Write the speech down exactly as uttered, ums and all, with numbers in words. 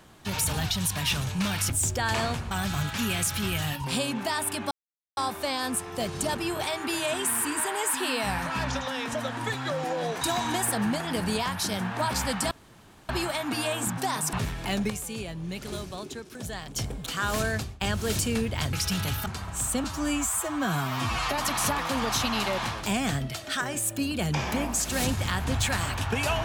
Your selection special, Mark's Style, I'm on E S P N. Hey, basketball fans, the W N B A season is here. Drives the lane for the finger roll. Don't miss a minute of the action. Watch the W N B A's best. N B C and Michelob Ultra present Power, Amplitude, and sixteenth and Simply Simone. That's exactly what she needed. And high speed and big strength at the track. The